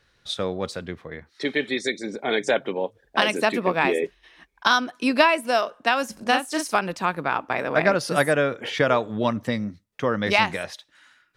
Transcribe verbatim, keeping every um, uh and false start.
So what's that do for you? two fifty-six is unacceptable. Unacceptable, guys. Um, you guys, though, that was that's, that's just fun to talk about, by the way. I gotta, just... I gotta shout out one thing to our amazing yes. guest.